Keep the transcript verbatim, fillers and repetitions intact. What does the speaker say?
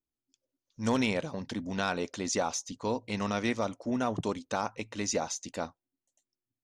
Non era un tribunale ecclesiastico e non aveva alcuna autorità ecclesiastica.